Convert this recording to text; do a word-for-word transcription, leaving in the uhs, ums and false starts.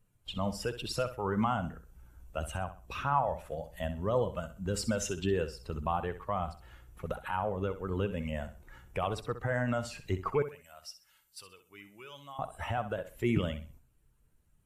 So don't set yourself a reminder. That's how powerful and relevant this message is to the body of Christ for the hour that we're living in. God is preparing us, equipping us, so that we will not have that feeling